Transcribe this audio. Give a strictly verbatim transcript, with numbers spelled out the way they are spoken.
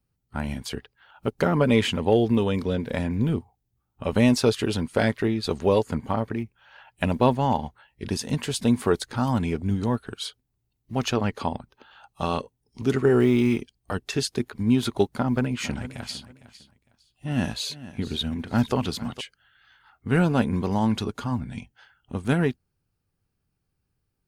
I answered. "A combination of old New England and new, of ancestors and factories, of wealth and poverty, and above all it is interesting for its colony of New Yorkers. What shall I call it? A literary, artistic, musical combination, I guess." "Yes," he resumed, "I thought as much. Vera Lytton belonged to the colony. A very